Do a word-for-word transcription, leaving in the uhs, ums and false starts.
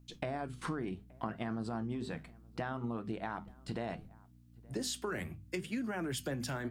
ad-free on Amazon Music. Download the app today. This spring, if you'd rather spend time